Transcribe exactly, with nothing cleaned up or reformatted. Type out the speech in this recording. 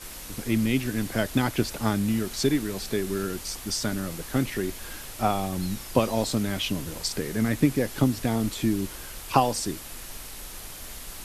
a major impact, not just on New York City real estate, where it's the center of the country, um, but also national real estate. And I think that comes down to policy.